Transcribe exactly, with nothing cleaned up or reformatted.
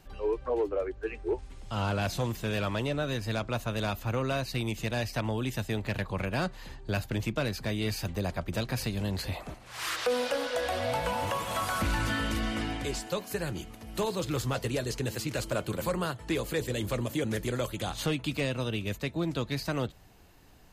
no, no voldrà vindre ningú. A las once de la mañana, desde la Plaza de la Farola, se iniciará esta movilización que recorrerá las principales calles de la capital castellonense. Stock Ceramic. Todos los materiales que necesitas para tu reforma te ofrece la información meteorológica. Soy Quique Rodríguez. Te cuento que esta noche